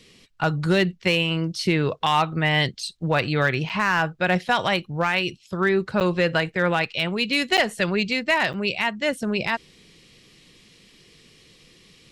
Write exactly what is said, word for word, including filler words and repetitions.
a good thing to augment what you already have. But I felt like right through COVID, like they're like, and we do this and we do that and we add this and we add